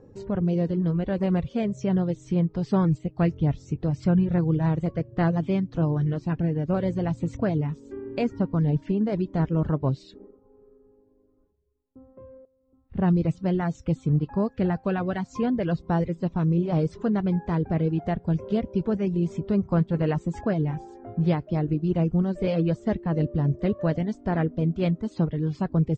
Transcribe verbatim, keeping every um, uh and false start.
por medio del número de emergencia novecientos once cualquier situación irregular detectada dentro o en los alrededores de las escuelas, esto con el fin de evitar los robos. Ramírez Velázquez indicó que la colaboración de los padres de familia es fundamental para evitar cualquier tipo de ilícito en contra de las escuelas, ya que al vivir algunos de ellos cerca del plantel pueden estar al pendiente sobre los acontecimientos